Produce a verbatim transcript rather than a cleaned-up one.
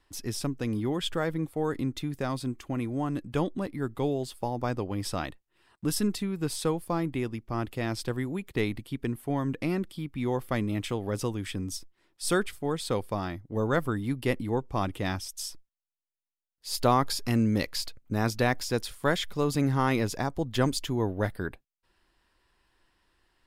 is something you're striving for in two thousand twenty-one, don't let your goals fall by the wayside. Listen to the SoFi Daily Podcast every weekday to keep informed and keep your financial resolutions. Search for SoFi wherever you get your podcasts. Stocks and mixed. NASDAQ sets fresh closing high as Apple jumps to a record.